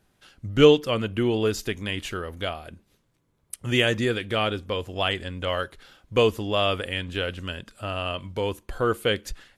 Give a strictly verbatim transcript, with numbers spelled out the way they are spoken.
built on the dualistic nature of God. The idea that God is both light and dark, both love and judgment, uh, both perfect